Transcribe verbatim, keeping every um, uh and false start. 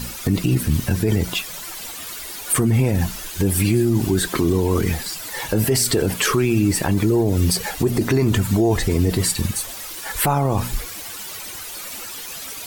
and even a village. From here, the view was glorious, a vista of trees and lawns with the glint of water in the distance. Far off,